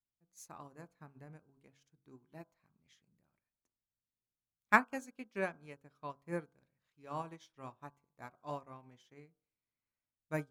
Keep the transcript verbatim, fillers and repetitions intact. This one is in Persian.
سعادت همدم او گشت و دولت هم نشین دارد. هر کسی که جمعیت خاطر داره، خیالش راحته، در آرامشه و